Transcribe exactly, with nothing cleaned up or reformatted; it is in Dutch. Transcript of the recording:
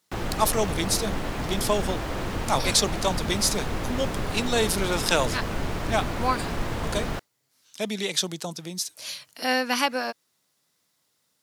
Afgelopen winsten. Windvogel. Nou, exorbitante winsten. Kom op, inleveren dat geld. Ja, ja. Morgen. Oké. Okay. Hebben jullie exorbitante winsten? Uh, we hebben...